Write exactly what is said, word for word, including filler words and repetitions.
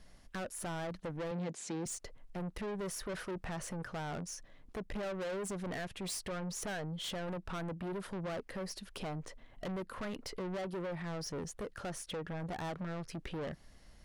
Outside, the rain had ceased, and through the swiftly passing clouds, the pale rays of an after-storm sun shone upon the beautiful white coast of Kent and the quaint, irregular houses that clustered round the Admiralty Pier.